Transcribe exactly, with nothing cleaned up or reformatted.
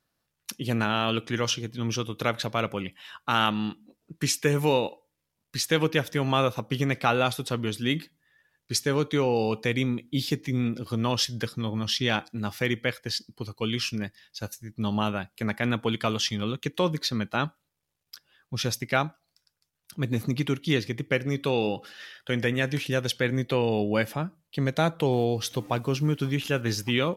για να ολοκληρώσω, γιατί νομίζω το τράβηξα πάρα πολύ. Α, πιστεύω, πιστεύω ότι αυτή η ομάδα θα πήγαινε καλά στο Champions League. Πιστεύω ότι ο Τερίμ είχε την γνώση, την τεχνογνωσία να φέρει παίχτες που θα κολλήσουν σε αυτή την ομάδα και να κάνει ένα πολύ καλό σύνολο, και το έδειξε μετά ουσιαστικά με την Εθνική Τουρκίας, γιατί παίρνει το, το ενενήντα εννιά δύο χιλιάδες παίρνει το UEFA και μετά το, στο Παγκόσμιο του δύο χιλιάδες δύο